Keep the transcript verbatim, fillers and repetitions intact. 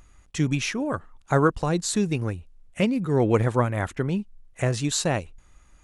"To be sure," I replied soothingly. "Any girl would have run after me, as you say."